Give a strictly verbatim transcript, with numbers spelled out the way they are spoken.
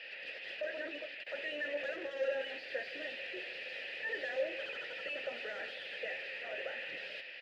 Pag tingnan mo pala, mawawala na yung stress mo eh. Ano daw? Save kang brush. Yeah. O, diba?